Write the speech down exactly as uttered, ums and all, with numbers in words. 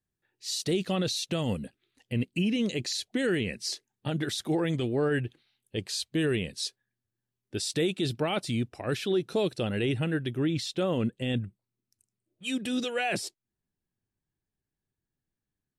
Steak on a Stone, an eating experience, underscoring the word experience. The steak is brought to you partially cooked on an eight hundred degree stone, and you do the rest.